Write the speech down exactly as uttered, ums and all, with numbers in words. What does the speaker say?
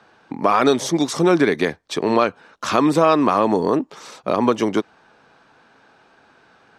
많은 순국 선열들에게 정말 감사한 마음은 한번 정도